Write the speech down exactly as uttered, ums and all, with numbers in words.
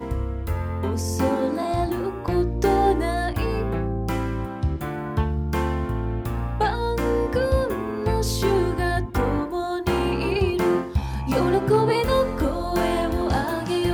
恐れることない万軍の主が共にいる。喜びの声